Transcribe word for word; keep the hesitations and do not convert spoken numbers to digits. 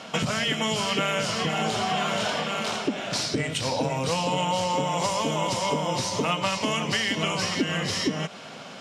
پیمونه بی تو آرام هممون میدونیم